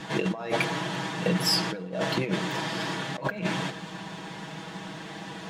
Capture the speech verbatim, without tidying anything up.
you'd like. It's really up to you. Okay.